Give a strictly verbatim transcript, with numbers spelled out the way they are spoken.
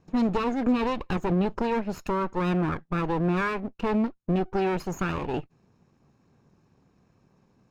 It's been designated as a Nuclear Historic Landmark by the American Nuclear Society.